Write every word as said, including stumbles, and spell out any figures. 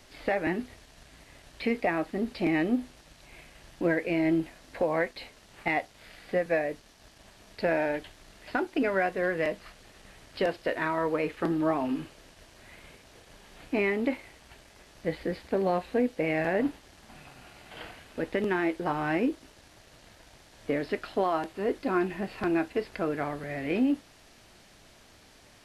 seventh, two thousand ten. We're in port at Civita, something or other that's just an hour away from Rome. And this is the lovely bed with the night light. There's a closet. Don has hung up his coat already.